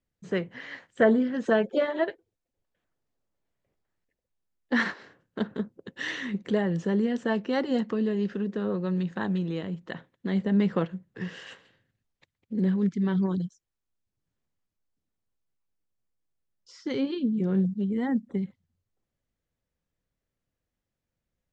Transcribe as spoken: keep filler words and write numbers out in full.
Sí, salís a saquear. Claro, salí a saquear y después lo disfruto con mi familia. Ahí está, ahí está mejor. Las últimas horas. Sí, olvídate.